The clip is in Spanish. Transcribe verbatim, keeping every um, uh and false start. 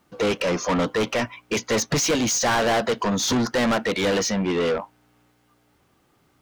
Teca y Fonoteca está especializada de consulta de materiales en video.